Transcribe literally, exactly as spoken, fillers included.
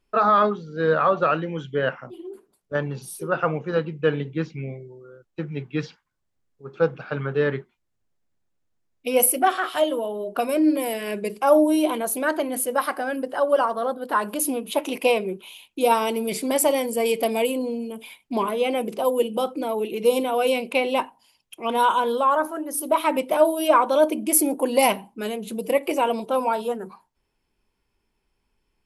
صراحة عاوز عاوز أعلمه سباحة، لأن السباحة مفيدة جدا للجسم وبتبني الجسم وتفتح المدارك. هي السباحة حلوة، وكمان آه، بتقوي. أنا سمعت إن السباحة كمان بتقوي العضلات بتاع الجسم بشكل كامل. يعني مش مثلا زي تمارين معينة بتقوي البطن أو الإيدين أو أيا كان، لأ. أنا اللي أعرفه إن السباحة بتقوي عضلات الجسم كلها، ما أنا مش بتركز على منطقة معينة.